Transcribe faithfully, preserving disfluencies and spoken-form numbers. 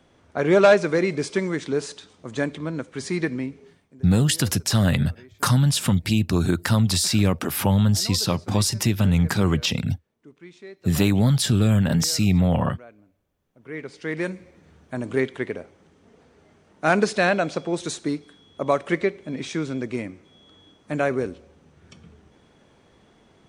I realize a very distinguished list of gentlemen have preceded me. Most of the time, comments from people who come to see our performances are positive and encouraging. They want to learn and see more. A great Australian and a great cricketer. I understand I'm supposed to speak about cricket and issues in the game, and I will.